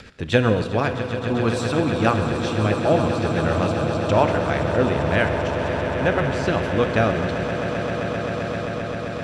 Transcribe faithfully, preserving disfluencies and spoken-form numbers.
The general's wife, who was so young that she might almost have been her husband's daughter by an earlier marriage, never herself looked out into